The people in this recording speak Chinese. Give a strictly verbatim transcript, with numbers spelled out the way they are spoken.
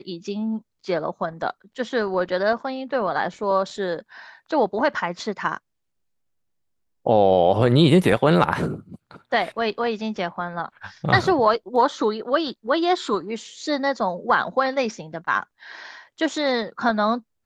已经结了婚的，就是我觉得婚姻对我来说是，就我不会排斥它。哦，你已经结婚了？对，我我已经结婚了，但是我我属于我以我也属于是那种晚婚类型的吧，就是可能